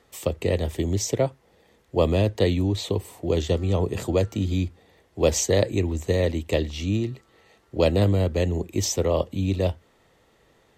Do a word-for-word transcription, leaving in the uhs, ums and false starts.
فكان في مصر، ومات يوسف وجميع إخوته وسائر ذلك الجيل، ونمى بنو إسرائيل